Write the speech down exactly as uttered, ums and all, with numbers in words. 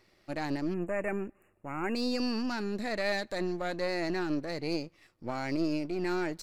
ഒരനന്തരം വാണിയും Manthara തൻവദനാന്തരെ വാണിയിടിനാൾ